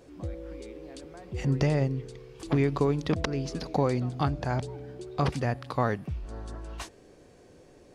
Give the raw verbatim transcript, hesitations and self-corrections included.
And then, we are going to place the coin on top of that card.